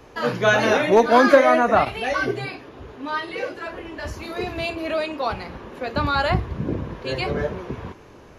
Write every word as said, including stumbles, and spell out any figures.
कुछ गाना, वो कौन सा गाना था? मान ली उत्तराखंड इंडस्ट्री में मेन हीरोइन कौन है? श्वेता मारा है, ठीक है।